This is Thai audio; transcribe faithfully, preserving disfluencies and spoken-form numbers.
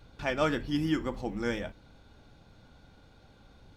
ใครนอกจากพี่ที่อยู่กับผมเลยอ่ะ